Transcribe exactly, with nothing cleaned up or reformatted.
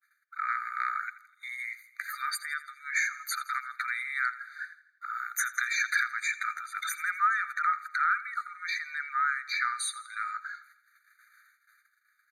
І, власне, я думаю, що ця драматургія – це те, що треба читати зараз. Немає в драмі хорошій, немає часу для